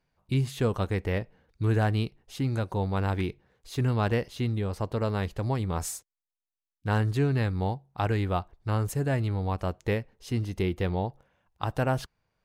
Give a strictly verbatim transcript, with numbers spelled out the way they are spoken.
一生かけて無駄に神学を学び、死ぬまで真理を悟らない人もいます。何十年もあるいは何世代にもわたって信じていても、新しく